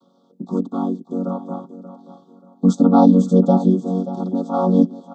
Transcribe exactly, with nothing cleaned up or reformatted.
Goodbye, Europa. Os trabalhos de David Carnevale